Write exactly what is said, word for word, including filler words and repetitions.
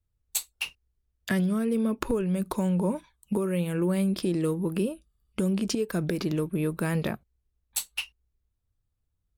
Anywali mapol me Congo guringo lweny ki i lobogi dong gitye ka bedo i lobo Uganda.